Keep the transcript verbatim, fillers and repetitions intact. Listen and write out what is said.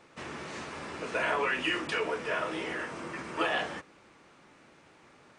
What the hell are you doing down here? Well,